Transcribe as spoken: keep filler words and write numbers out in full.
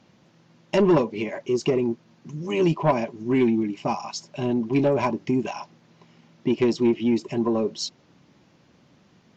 envelope here is getting really quiet really, really fast, and we know how to do that because we've used envelopes